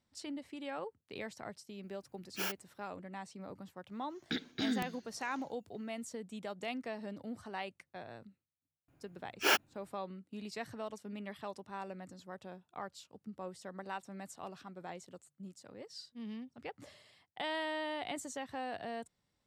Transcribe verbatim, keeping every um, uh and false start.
in de video. De eerste arts die in beeld komt is een witte vrouw. Daarna zien we ook een zwarte man. En zij roepen samen op om mensen die dat denken hun ongelijk uh, te bewijzen. Zo van, jullie zeggen wel dat we minder geld ophalen met een zwarte arts op een poster, maar laten we met z'n allen gaan bewijzen dat het niet zo is. Mm-hmm. Snap je? Uh, en ze zeggen, uh,